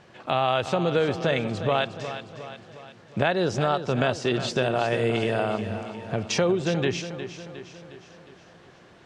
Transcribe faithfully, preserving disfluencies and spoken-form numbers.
Uh, some of those things, but that is not the message that I um, have chosen to sh